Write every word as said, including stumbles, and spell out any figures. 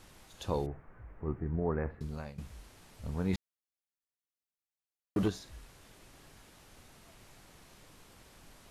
toe will be more or less in line. And when you do this,